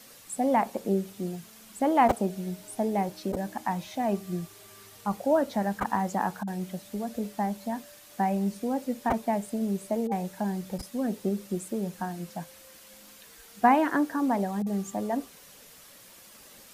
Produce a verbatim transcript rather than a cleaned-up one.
Sallah ta ɗaya kenan. Sallah ta biyu sallah ce raka'a sha biyu. A kowace raka'a za a karanta suratul Fatiha, bayan suratul Fatiha sai mai sallah ya karanta surar da yake so ya karanta. Bayan an kammala wannan sallar